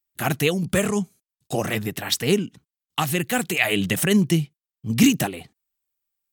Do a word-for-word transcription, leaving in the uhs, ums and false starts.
Carte a un perro, corre detrás de él. Acercarte a él de frente, grítale.